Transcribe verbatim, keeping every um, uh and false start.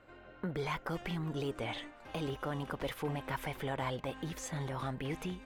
Black Opium Glitter, el icónico perfume café floral de Yves Saint Laurent Beauty,